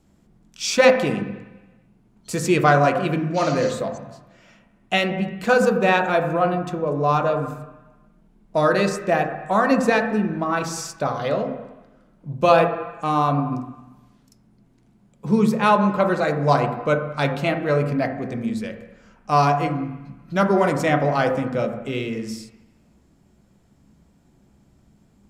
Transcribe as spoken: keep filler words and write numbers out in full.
checking to see if I like even one of their songs. And because of that, I've run into a lot of artists that aren't exactly my style, but um, whose album covers I like, but I can't really connect with the music. Uh, a number one example I think of is